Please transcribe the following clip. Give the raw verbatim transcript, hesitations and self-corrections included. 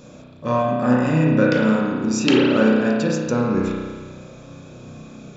Uh, I am, but um, you see, I, I just done with